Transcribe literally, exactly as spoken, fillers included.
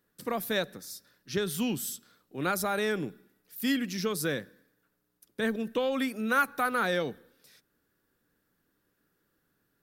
profetas, Jesus, o Nazareno, filho de José. Perguntou-lhe Natanael: